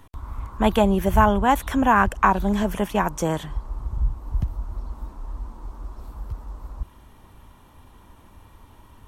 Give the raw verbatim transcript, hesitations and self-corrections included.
Mae gen i feddalwedd Cymraeg ar fy nghyfrifiadur.